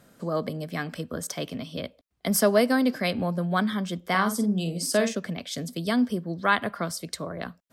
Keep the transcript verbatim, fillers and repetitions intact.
the well-being of young people has taken a hit. And so we're going to create more than one hundred thousand new social connections for young people right across Victoria.